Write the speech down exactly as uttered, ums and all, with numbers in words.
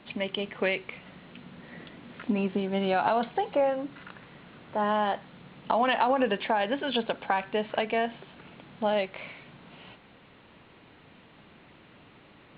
to make a quick sneezy video. I was thinking that I wanted I wanted to try. This is just a practice, I guess. Like